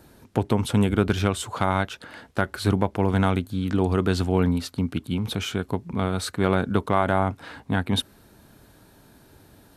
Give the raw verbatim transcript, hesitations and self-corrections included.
Po tom, co někdo držel sucháč, tak zhruba polovina lidí dlouhodobě zvolní s tím pitím, což jako skvěle dokládá nějakým způsobem